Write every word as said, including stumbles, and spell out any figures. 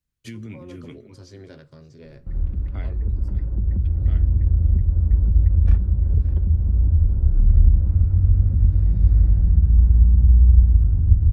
十分、十分。お写真みたいな感じで。はい。はい。